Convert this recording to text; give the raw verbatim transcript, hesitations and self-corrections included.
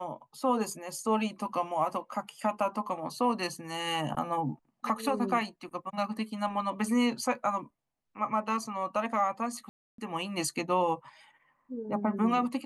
そうですね。ストーリーとかも、あと書き方とかもそうですね。あの、格調高うん。いっていうか文学的なもの、別にさ、あの、ま、またその誰かが新しくてもいいんですけど、うやっぱり文ん。学的